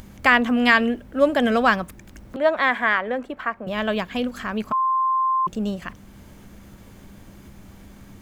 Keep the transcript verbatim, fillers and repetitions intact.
การทำงานร่วมกันระหว่างกับเรื่องอาหารเรื่องที่พักเนี้ยเราอยากให้ลูกค้ามีความที่นี่ค่ะ